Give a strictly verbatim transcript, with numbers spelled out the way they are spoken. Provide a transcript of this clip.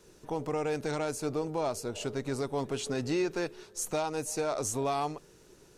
Закон про реінтеграцію Донбасу. Якщо такий закон почне діяти, станеться злам